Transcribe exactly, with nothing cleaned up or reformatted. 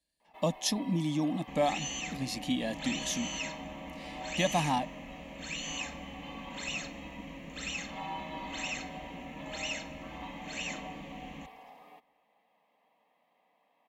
og to millioner børn risikerer at dø af sult. Derfor har